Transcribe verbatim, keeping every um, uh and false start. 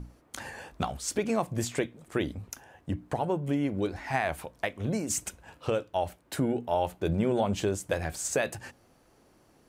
Now, speaking of District three, you probably would have at least heard of two of the new launches that have set